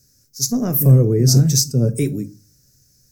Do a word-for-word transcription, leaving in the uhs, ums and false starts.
So it's not that far yeah, away, is no. it? Just uh, eight weeks.